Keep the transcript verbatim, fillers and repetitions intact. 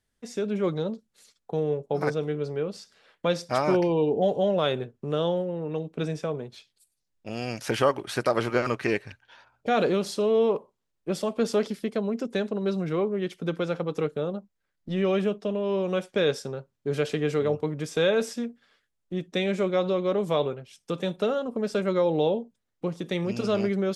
cedo jogando com, com Ah, alguns amigos meus, mas tipo ah, on- online, não não presencialmente. hum, você joga, você tava jogando o quê, cara? Cara, eu sou eu sou uma pessoa que fica muito tempo no mesmo jogo e tipo depois acaba trocando. E hoje eu tô no, no F P S, né? Eu já cheguei a jogar um Hum. pouco de C S e tenho jogado agora o Valorant. Tô tentando começar a jogar o LoL porque tem muitos Uhum. amigos meus